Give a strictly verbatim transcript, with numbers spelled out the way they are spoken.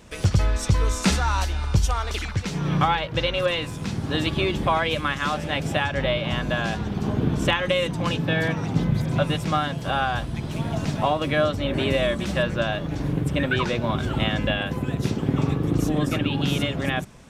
Alright, but anyways, there's a huge party at my house next Saturday, and uh, Saturday the twenty-third of this month, uh, all the girls need to be there because uh, it's going to be a big one, and uh, the pool's going to be heated. We're going to have